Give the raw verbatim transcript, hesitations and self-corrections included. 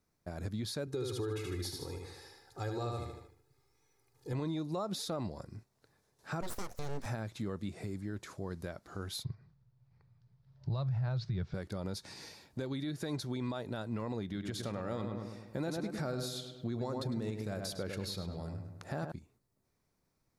Have you said those words recently? I love you. And when you love someone, how does that impact your behavior toward that person? Love has the effect on us that we do things we might not normally do just on our own, and that's because we want to make that special someone happy.